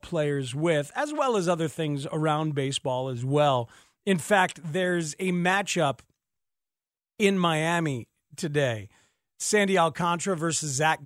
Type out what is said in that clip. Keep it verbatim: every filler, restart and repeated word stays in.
players with, as well as other things around baseball as well. In fact, there's a matchup in Miami today. Sandy Alcantara versus Zach